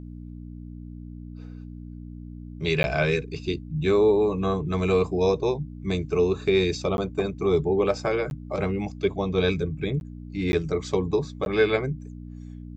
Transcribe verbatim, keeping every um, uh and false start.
Mira, a ver, es que yo no, no me lo he jugado todo, me introduje solamente dentro de poco a la saga, ahora mismo estoy jugando el Elden Ring y el Dark Souls dos paralelamente,